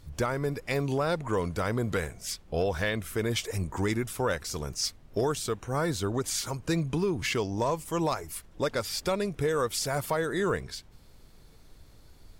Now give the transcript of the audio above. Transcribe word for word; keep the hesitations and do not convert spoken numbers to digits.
diamond and lab-grown diamond bands, all hand-finished and graded for excellence. Or surprise her with something blue she'll love for life, like a stunning pair of sapphire earrings.